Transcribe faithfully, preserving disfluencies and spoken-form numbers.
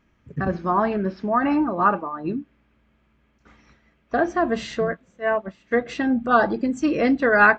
Has volume this morning, a lot of volume. Does have a short sale restriction, but you can see Interact